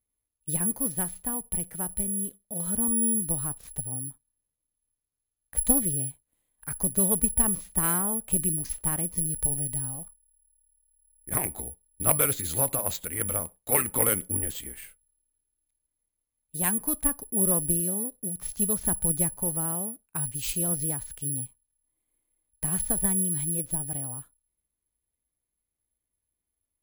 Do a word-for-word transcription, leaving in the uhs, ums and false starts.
Janko zastal prekvapený ohromným bohatstvom. Kto vie, ako dlho by tam stál, keby mu starec nepovedal. Janko, naber si zlata a striebra, koľko len unesieš. Janko tak urobil, úctivo sa poďakoval a vyšiel z jaskyne. Tá sa za ním hneď zavrela.